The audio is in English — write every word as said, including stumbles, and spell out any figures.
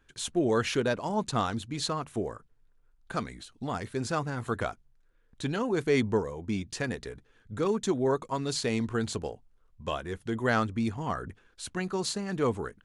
Spoor should at all times be sought for. Cummings, Life in South Africa. To know if a burrow be tenanted, go to work on the same principle. But if the ground be hard, sprinkle sand over it,